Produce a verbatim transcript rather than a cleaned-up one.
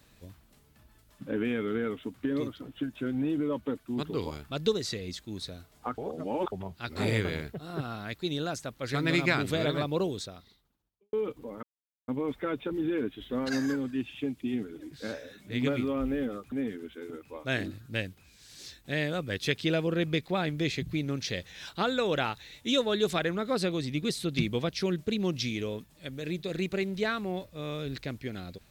È vero, è vero, su pieno, c'è, c'è neve dappertutto. Ma dove? Ma dove sei, scusa? A Como. A Como. Ah, e quindi là sta facendo una bufera clamorosa. Uh, ma poi scaccia miseria, ci sono almeno dieci centimetri. Eh, in mezzo alla neve, neve qua. Bene, bene. Eh, vabbè, c'è chi la vorrebbe qua, invece qui non c'è. Allora, io voglio fare una cosa così, di questo tipo. Faccio il primo giro, eh, riprendiamo uh, il campionato.